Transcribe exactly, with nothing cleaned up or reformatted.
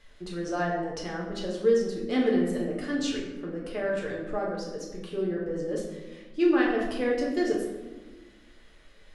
to reside in the town, which has risen to eminence in the country from the character and progress of its peculiar business, you might have cared to visit